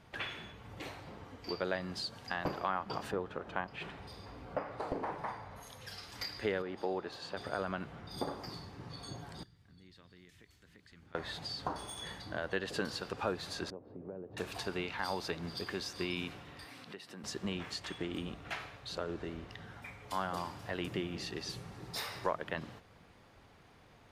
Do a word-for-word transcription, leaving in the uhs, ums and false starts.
with a lens and I R cut filter attached. P O E board is a separate element. And these are the, fi the fixing posts. Uh, the distance of the posts is obviously relative to the housing because the distance it needs to be, so the I R L E Ds is right against